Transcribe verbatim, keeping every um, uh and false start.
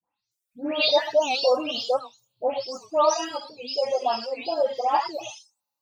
Mientras que Corito escuchó la noticia de la muerte de Tracia.